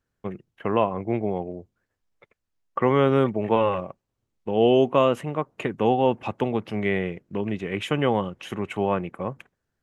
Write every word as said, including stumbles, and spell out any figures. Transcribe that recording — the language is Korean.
그건 별로 안 궁금하고. 그러면은 뭔가 너가 생각해, 너가 봤던 것 중에 너는 이제 액션 영화 주로 좋아하니까.